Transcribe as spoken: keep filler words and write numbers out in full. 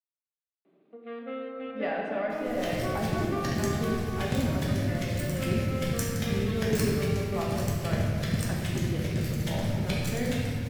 Yeah, so our C N A, I think actually, I didn't know C N A is usually we bring the process start at the beginning of the fall semester.